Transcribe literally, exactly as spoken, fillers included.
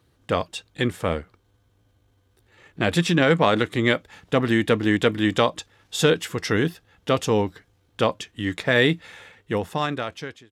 dot info. Now, did you know by looking up w w w dot search for truth dot org dot u k, you'll find our churches.